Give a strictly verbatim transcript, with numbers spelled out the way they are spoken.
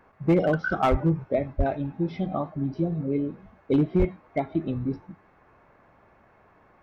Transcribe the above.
They also argued that the inclusion of museums will alleviate traffic in this.